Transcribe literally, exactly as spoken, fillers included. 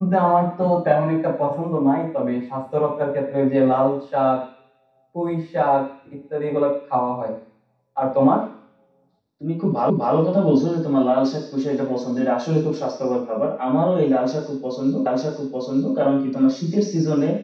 কিন্তু আমার তো তেমন একটা পছন্দ নাই, তবে স্বাস্থ্য রক্ষার ক্ষেত্রে যে লাল শাক, পুঁই শাক ইত্যাদি এগুলো খাওয়া হয়। আর তোমার? তুমি খুব ভালো ভালো কথা বলছো যে তোমার লাল শাক পুষে এটা পছন্দ, এটা আসলে খুব স্বাস্থ্যকর খাবার। আমারও এই লাল শাক খুব পছন্দ, লাল শাক খুব পছন্দ, কারণ কি তোমার শীতের সিজনে